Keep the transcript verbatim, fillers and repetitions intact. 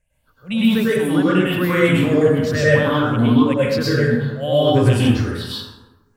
What do you think the limited free agent organization said when you look like considering all of his interests?